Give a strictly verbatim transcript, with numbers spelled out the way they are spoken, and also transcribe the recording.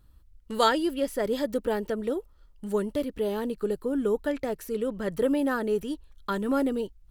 వాయువ్య సరిహద్దు ప్రాంతంలో ఒంటరి ప్రయాణీకులకు లోకల్ టాక్సీలు భద్రమేనా అనేది అనుమానమే.